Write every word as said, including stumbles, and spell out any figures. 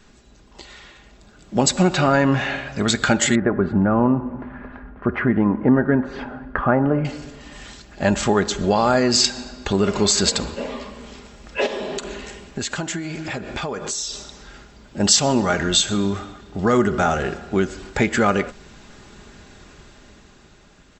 Once upon a time, there was a country that was known for treating immigrants kindly and for its wise political system. This country had poets and songwriters who wrote about it with patriotic